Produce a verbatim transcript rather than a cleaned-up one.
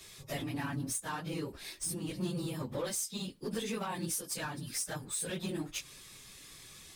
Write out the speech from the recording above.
V terminálním stádiu, zmírnění jeho bolestí, udržování sociálních vztahů s rodinou.